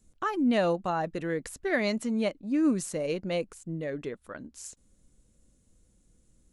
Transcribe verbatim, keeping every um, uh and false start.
I know by bitter experience, and yet you say it makes no difference.